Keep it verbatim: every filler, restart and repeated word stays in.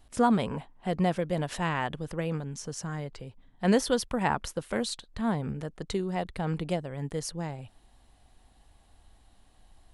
Slumming had never been a fad with Raymond's society, and this was perhaps the first time that the two had come together in this way.